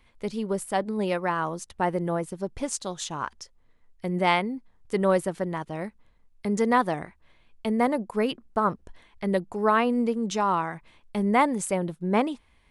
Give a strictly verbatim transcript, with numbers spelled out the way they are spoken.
that he was suddenly aroused by the noise of a pistol shot, and then the noise of another, and another, and then a great bump and a grinding jar, and then the sound of many